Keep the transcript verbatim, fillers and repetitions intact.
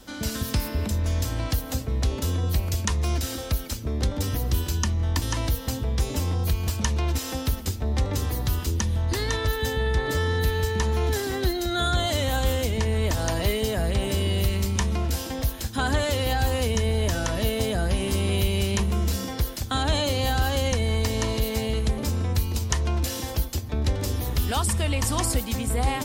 Lorsque les eaux se divisèrent,